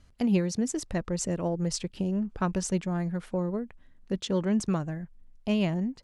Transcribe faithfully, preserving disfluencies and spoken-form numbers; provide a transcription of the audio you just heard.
"And here is Missus Pepper," said old Mister King, pompously drawing her forward, "the children's mother, and